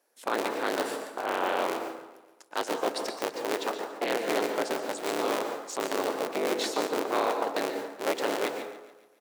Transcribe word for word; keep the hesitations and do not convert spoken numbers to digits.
find a kind of um, as an obstacle to reach out every young person, as we know, some people engage, some people are, but then reach out